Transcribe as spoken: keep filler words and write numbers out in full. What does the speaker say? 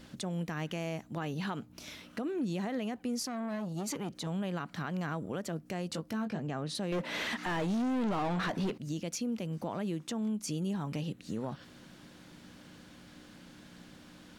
重大嘅遺憾。咁而喺另一邊廂咧，以色列總理納坦雅胡咧就繼續加強游說誒伊朗核協議嘅簽訂國咧要終止呢項嘅協議。